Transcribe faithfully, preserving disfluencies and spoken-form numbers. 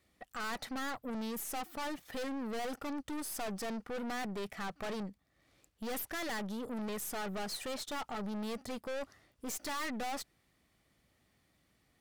आठमा उनी सफल फिल्म वेलकम टु सज्जनपुरमा देखा परिन्। यसका लागि उनले सर्वश्रेष्ठ अभिनेत्रीको स्टारडस्ट